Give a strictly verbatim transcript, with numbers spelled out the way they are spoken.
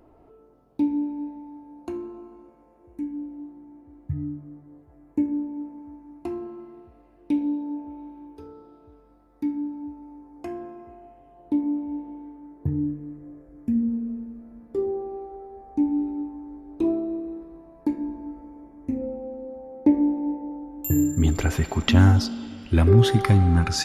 Mientras escuchás la música inmersiva.